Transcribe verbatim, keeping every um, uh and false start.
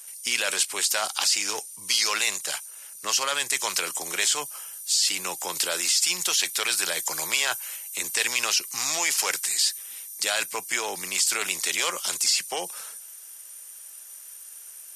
y la respuesta ha sido violenta, no solamente contra el Congreso, sino contra distintos sectores de la economía en términos muy fuertes. Ya el propio ministro del Interior anticipó